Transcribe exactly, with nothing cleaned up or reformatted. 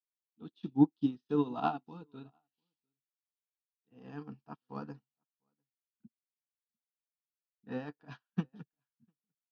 Notebook, celular, a porra toda. É, mano, tá foda. É, cara.